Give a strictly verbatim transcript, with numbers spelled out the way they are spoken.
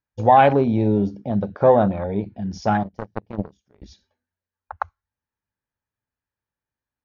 is widely used in the culinary and scientific industries.